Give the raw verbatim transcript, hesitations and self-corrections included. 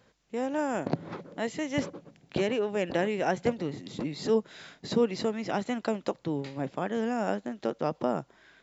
ya lah I say just get it over and done with ask them to so so this one means ask them come talk to my father lah ask them talk to Appa